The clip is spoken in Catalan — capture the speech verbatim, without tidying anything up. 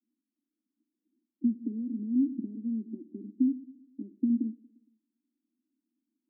Posteriorment va organitzar cursos als centres